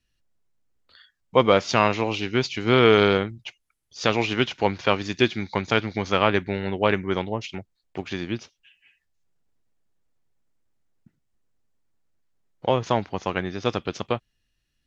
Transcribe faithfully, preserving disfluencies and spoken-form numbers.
Ouais, bah, si un jour j'y veux, si tu veux, euh, tu- si un jour j'y veux, tu pourras me faire visiter, tu me, comme ça, tu me conseilleras les bons endroits, les mauvais endroits, justement, pour que je les évite. Oh, ça, on pourra s'organiser ça, ça peut être sympa.